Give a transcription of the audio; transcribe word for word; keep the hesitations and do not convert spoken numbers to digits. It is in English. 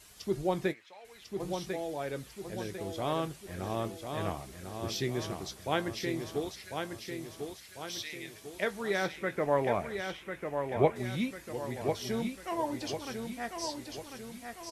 with one thing. It's always with one, one small thing. item, and then it goes on and on and on and on. And on. We're seeing this with this climate change, bullshit, climate change, bullshit, climate change, every aspect of our lives. Every aspect of our lives. What we eat, what we consume. Oh, we just want to pets. Oh, we just want to pets.